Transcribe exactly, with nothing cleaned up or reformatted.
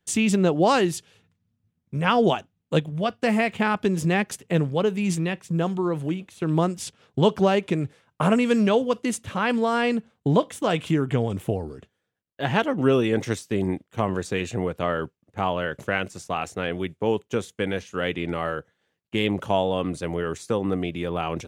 season that was. Now what? Like, what the heck happens next? And what do these next number of weeks or months look like? And I don't even know what this timeline looks like here going forward. I had a really interesting conversation with our pal Eric Francis last night. We'd both just finished writing our game columns and we were still in the media lounge